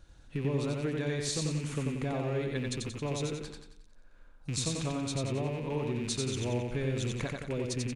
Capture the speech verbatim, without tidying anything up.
He was every day summoned from the gallery into the closet, and sometimes had long audiences while peers were kept waiting